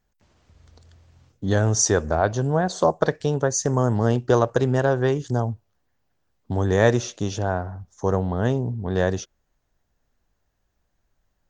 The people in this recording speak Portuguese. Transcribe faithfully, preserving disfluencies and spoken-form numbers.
E a ansiedade não é só para quem vai ser mamãe pela primeira vez, não. Mulheres que já foram mãe, mulheres